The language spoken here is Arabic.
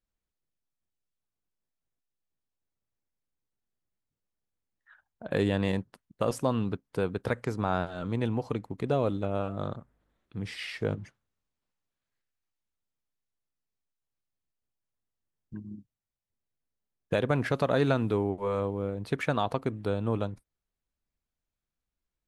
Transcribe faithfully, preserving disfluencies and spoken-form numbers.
يعني انت أنت اصلا بت بتركز مع مين المخرج وكده، ولا مش مش مم. تقريبا شاتر ايلاند وانسبشن اعتقد نولان.